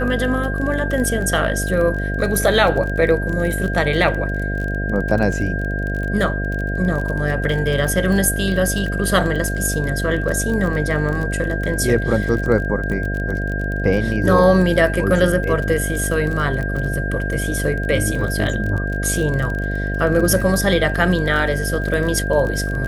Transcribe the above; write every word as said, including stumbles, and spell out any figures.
me llamaba como la atención, ¿sabes? Yo me gusta el agua, pero como disfrutar el agua. No tan así. No, no, como de aprender a hacer un estilo así, cruzarme las piscinas o algo así, no me llama mucho la atención. Y de pronto otro deporte, el tenis. No, o, mira que con los deportes sí soy mala, con los deportes sí soy pésima, o sea, no. Sí, no. A mí me gusta como salir a caminar, ese es otro de mis hobbies, como